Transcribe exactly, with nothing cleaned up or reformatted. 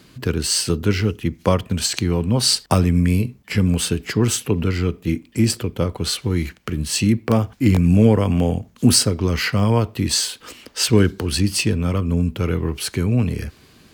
interes zadržati partnerski odnos, ali mi ćemo se čvrsto držati isto tako svojih principa i moramo usaglašavati svoje pozicije naravno unutar Europske unije.